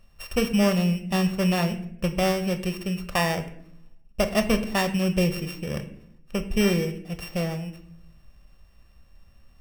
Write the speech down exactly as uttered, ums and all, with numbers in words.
'Twas morning, and for night the bells of distance called, but effort had no basis here, for period exhaled.